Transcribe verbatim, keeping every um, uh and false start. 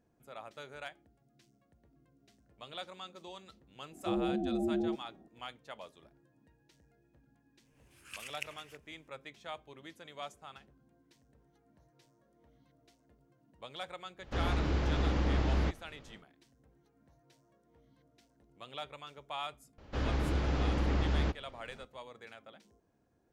राहतं घर आहे। बंगला क्रमांक दोन मनसा हा जलसाच्या माग, मागच्या बाजूला आहे। बंगला क्रमांक तीन प्रतीक्षा पूर्वीचं निवासस्थान आहे। बंगला क्रमांक चार जनक हे ऑफिस आणि जिम आहे। बंगला क्रमांक पाच सिटी बँकेला भाडे तत्वावर देण्यात आलाय।